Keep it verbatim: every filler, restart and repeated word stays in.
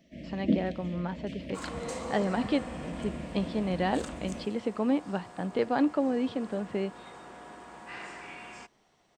la persona queda como más satisfecha. Además que si, en general en Chile se come bastante pan, como dije, entonces